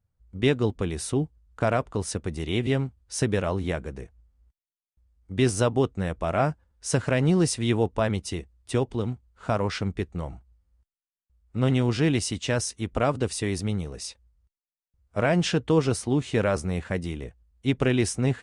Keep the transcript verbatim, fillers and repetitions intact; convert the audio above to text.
Бегал по лесу, карабкался по деревьям, собирал ягоды. Беззаботная пора сохранилась в его памяти теплым, хорошим пятном. Но неужели сейчас и правда все изменилось? Раньше тоже слухи разные ходили, и про лесных,